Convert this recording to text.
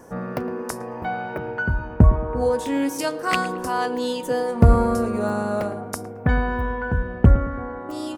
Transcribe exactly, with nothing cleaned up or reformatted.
我只想看看你怎么圆。